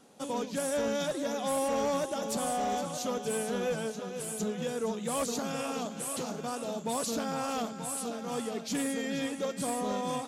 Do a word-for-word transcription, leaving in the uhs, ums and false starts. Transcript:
با گریه عادتم شده توی رویاشم کربلا باشم سرای کی دوتا